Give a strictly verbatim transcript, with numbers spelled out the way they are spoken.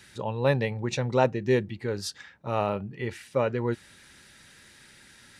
on lending, which I'm glad they did, because uh, if uh, there were